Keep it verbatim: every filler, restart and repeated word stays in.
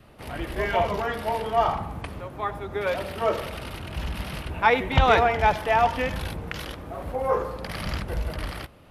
How do you feel? So far the rain's holding up. So far so good. That's good. How you feeling? Feeling nostalgic? Of course.